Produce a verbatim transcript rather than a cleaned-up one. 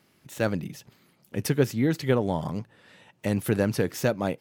seventies. It took us years to get along and for them to accept my